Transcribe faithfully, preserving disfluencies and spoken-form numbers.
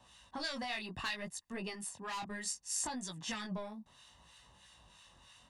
Hello there, you pirates, brigands, robbers, sons of John Bull.